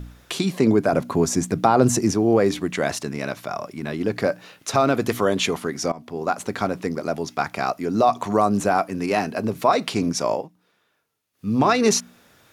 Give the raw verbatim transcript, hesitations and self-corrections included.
Key thing with that, of course, is the balance is always redressed in the N F L. You know, you look at turnover differential, for example, that's the kind of thing that levels back out. Your luck runs out in the end. And the Vikings are minus